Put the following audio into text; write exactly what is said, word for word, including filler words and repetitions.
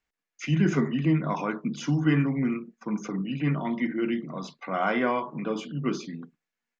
Viele Familien erhalten Zuwendungen von Familienangehörigen aus Praia und aus Übersee.